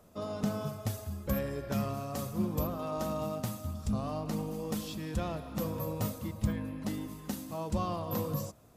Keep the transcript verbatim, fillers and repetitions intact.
पैदा हुआ खामोश रातों की ठंडी हवाओं